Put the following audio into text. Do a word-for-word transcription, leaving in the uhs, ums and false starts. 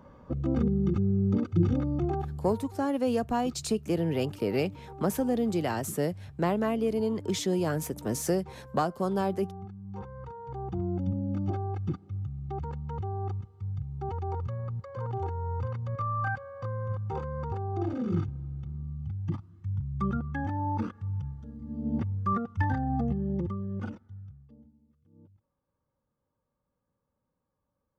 Koltuklar ve yapay çiçeklerin renkleri, masaların cilası, mermerlerinin ışığı yansıtması, balkonlardaki